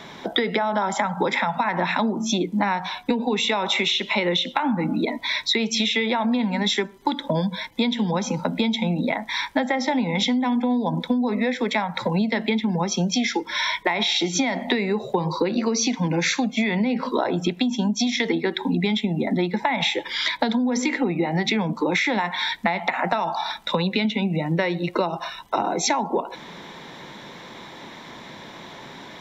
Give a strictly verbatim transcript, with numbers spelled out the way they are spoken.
对标到像国产化的寒武纪，那用户需要去适配的是棒的语言，所以其实要面临的是不同编程模型和编程语言。那在算力原生当中，我们通过约束这样统一的编程模型技术来实现对于混合异构系统的数据内核以及并行机制的一个统一编程语言的一个范式。那通过 C Q 语言的这种格式来来达到统一编程语言的一个呃效果。